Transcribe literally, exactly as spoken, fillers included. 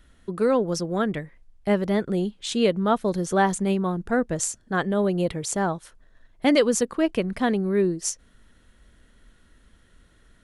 The girl was a wonder. Evidently, she had muffled his last name on purpose, not knowing it herself. And it was a quick and cunning ruse.